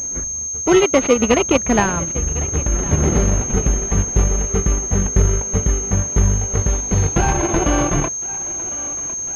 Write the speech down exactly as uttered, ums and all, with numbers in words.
உள்ளிட்ட செய்திகளை கேட்கலாம்.